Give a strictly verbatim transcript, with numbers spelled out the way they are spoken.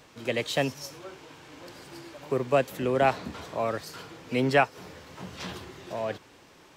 Collection, कुर्बत, flora और Ninja. और